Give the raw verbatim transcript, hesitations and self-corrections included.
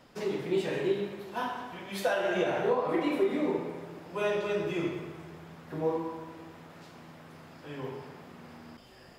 You finish already? Huh? You, you start already? Ah? No, I'm waiting for you. When, when due? Tomorrow. Ayo.